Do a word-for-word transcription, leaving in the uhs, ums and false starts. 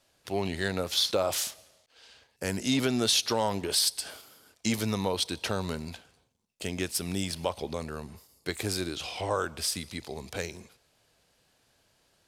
when you hear enough stuff. And even the strongest, even the most determined can get some knees buckled under them because it is hard to see people in pain.